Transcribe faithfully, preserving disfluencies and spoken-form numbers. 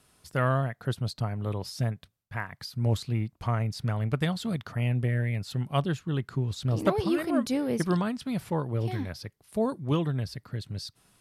So there are at Christmas time little scent packs, mostly pine smelling, but they also had cranberry and some others really cool smells. You know the what you can re- do is... It reminds me of Fort Wilderness. Yeah. Fort Wilderness at Christmas